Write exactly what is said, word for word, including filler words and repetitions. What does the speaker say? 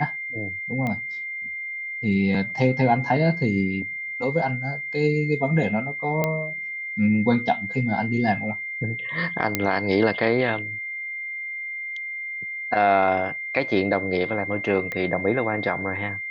À, ừ, đúng rồi. Thì à, theo theo anh thấy á, thì đối với anh á, cái cái vấn đề đó nó có ừm, quan trọng khi mà anh đi làm không ạ? Anh là anh nghĩ là cái um, ờ, cái chuyện đồng nghiệp với lại môi trường thì đồng ý là quan trọng rồi ha.